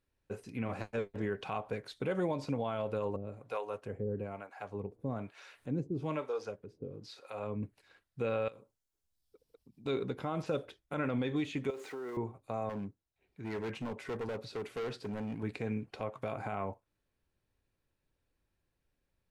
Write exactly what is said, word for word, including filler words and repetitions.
with, you know, heavier topics, but every once in a while they'll uh, they'll let their hair down and have a little fun. And this is one of those episodes. Um, the the the concept, I don't know, maybe we should go through um, the original Tribble episode first, and then we can talk about how